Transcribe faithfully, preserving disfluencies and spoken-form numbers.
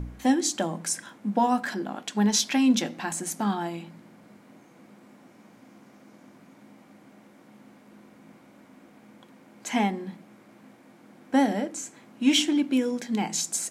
Those dogs bark a lot when a stranger passes by. ten. Birds usually build nests